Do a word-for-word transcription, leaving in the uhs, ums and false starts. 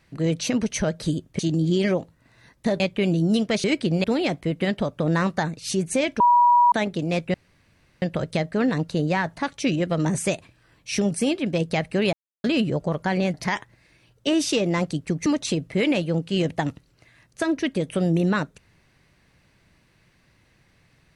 그 첨부초기 진이로 더했더니 닝바시기 동야 표현 토토낭다 시제 단기 내도 도캡교난키야 탁주 유바마세 슝진리 백캡교야 리 요고르칼렌타 에시에 난기 죽주무치 표현의 용기 없당 장주대 좀 미망